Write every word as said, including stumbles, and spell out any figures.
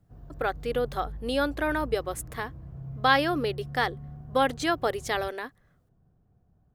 ପ୍ରତିରୋଧ ନିୟନ୍ତ୍ରଣ ବ୍ୟବସ୍ଥା, ବାୟୋମେଡିକାଲ ବର୍ଜ୍ୟ ପରିଚାଳନା